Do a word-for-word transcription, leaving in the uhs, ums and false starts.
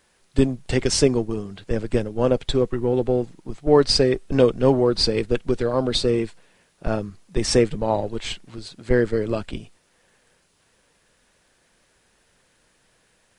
didn't take a single wound. They have, again, a one-up, two-up rerollable with ward save. No, no ward save, but with their armor save, um, they saved them all, which was very, very lucky.